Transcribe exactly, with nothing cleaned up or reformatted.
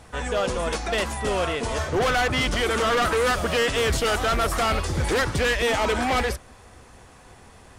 You don't know the best clothing. The whole I D J, them rock the Rap J A shirt, you understand? Rap J A are the maddest.